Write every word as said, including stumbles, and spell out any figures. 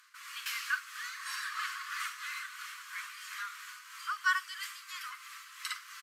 Oh, parang ganun din yan, oh.